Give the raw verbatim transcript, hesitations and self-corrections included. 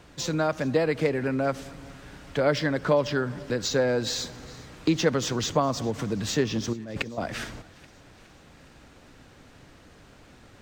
enough and dedicated enough to usher in a culture that says each of us are responsible for the decisions we make in life.